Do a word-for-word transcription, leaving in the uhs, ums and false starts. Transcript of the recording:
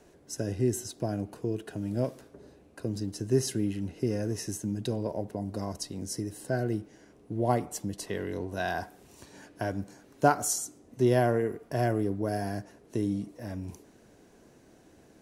So here's the spinal cord coming up, comes into this region here. This is the medulla oblongata. You can see the fairly white material there. Um, that's the area, area where the um,